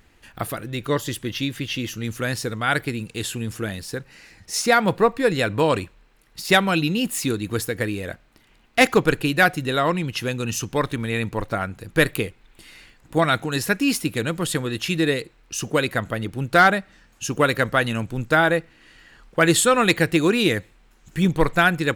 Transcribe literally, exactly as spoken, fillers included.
a fare dei corsi specifici sull'influencer marketing e sull'influencer, siamo proprio agli albori, siamo all'inizio di questa carriera. Ecco perché i dati della ONIM ci vengono in supporto in maniera importante. Perché? Con alcune statistiche noi possiamo decidere su quali campagne puntare, su quali campagne non puntare, quali sono le categorie più importanti da